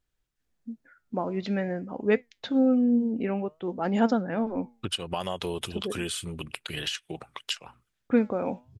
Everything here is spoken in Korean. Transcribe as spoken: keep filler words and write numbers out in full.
막 요즘에는 막 웹툰 이런 것도 많이 하잖아요. 그쵸. 만화도 또 저도 그릴 수 있는 분들도 계시고, 그쵸. 그러니까요.